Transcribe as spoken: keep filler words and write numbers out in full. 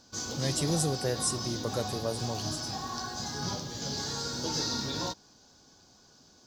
Но эти вызовы таят в себе и богатые возможности.